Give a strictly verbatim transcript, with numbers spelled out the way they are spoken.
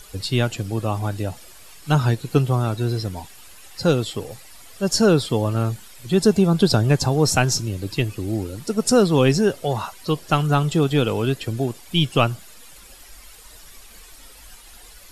冷气要全部都要换掉。那还有一个更重要的就是什么？厕所。那厕所呢？我觉得这地方最少应该超过三十年的建筑物了。这个厕所也是哇，都脏脏旧旧的，我就全部地砖。